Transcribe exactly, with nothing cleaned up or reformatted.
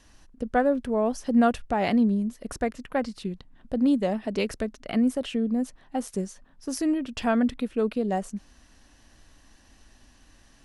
The brother of dwarfs had not by any means expected gratitude, but neither had they expected any such rudeness as this, so Sindri determined to give Loki a lesson.